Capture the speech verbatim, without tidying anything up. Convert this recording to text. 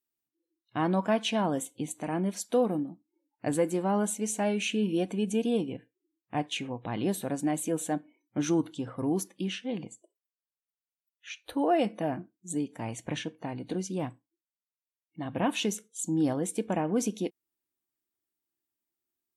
Оно качалось из стороны в сторону, задевало свисающие ветви деревьев, отчего по лесу разносился жуткий хруст и шелест. «Что это?» — заикаясь, прошептали друзья. Набравшись смелости, паровозики